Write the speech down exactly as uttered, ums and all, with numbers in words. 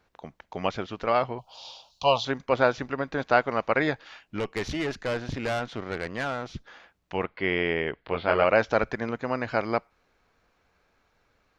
cómo, cómo hacer su trabajo, pues, sim- o sea, simplemente estaba con la parrilla. Lo que sí es que a veces sí le dan sus regañadas, porque pues a la hora de estar teniendo que manejar la